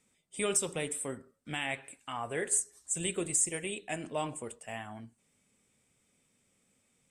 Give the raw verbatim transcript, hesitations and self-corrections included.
He also played for MacArthurs, Sligo Distillery and Longford Town.